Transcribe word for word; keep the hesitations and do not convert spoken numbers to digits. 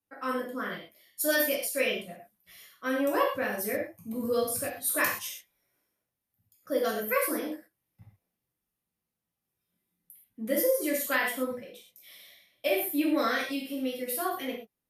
on the planet. So let's get straight into it. On your web browser, Google Scratch. Click on the first link. This is your Scratch homepage. If you want, you can make yourself an